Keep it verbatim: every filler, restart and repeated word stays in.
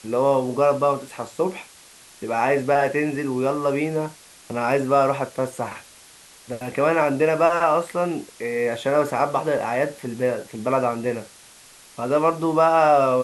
اللي هو مجرد بقى ما تصحى الصبح تبقى عايز بقى تنزل ويلا بينا، انا عايز بقى اروح اتفسح. ده كمان عندنا بقى اصلا إيه، عشان انا ساعات بحضر الاعياد في البلد في البلد عندنا، فده برضو بقى